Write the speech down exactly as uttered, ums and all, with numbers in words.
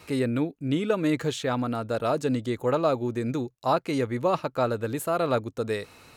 ಆಕೆಯನ್ನು ನೀಲಮೇಘಶ್ಯಾಮನಾದ ರಾಜನಿಗೆ ಕೊಡಲಾಗುವುದೆಂದು ಆಕೆಯ ವಿವಾಹ ಕಾಲದಲ್ಲಿ ಸಾರಲಾಗುತ್ತದೆ.